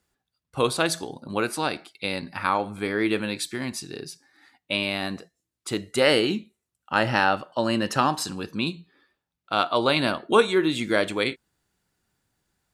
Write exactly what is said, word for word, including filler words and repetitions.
post-high school and what it's like and how varied of an experience it is. And today I have Elena Thompson with me. Uh, Elena, what year did you graduate?